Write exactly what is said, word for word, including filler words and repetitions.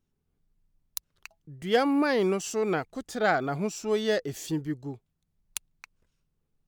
Dua mman no so na kotere a n'ahosuo yɛ efi bi gu.